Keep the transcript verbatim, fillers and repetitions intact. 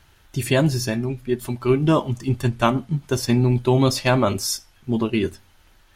Die Fernsehsendung wird vom Gründer und Intendanten der Sendung Thomas Hermanns moderiert.